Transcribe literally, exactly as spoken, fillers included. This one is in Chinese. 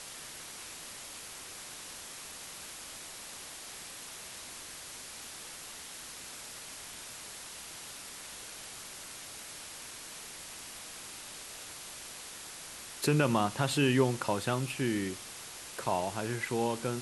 真的吗？它是用烤箱去烤，还是说跟